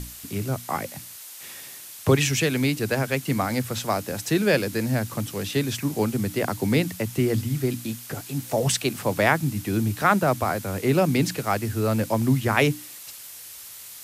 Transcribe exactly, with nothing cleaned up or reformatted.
eller ej. På de sociale medier, der har rigtig mange forsvaret deres tilvalg af den her kontroversielle slutrunde med det argument, at det alligevel ikke gør en forskel for hverken de døde migrantarbejdere eller menneskerettighederne, om nu jeg